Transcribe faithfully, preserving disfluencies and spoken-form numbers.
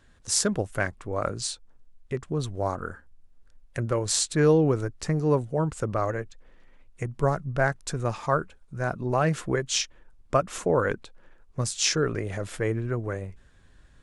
The simple fact was, it was water, and though still with a tingle of warmth about it, it brought back to the heart that life which, but for it, must surely have faded away.